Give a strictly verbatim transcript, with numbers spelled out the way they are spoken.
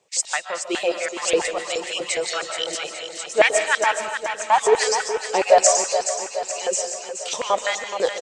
Typos behavior rate with making to one that's that's I guess common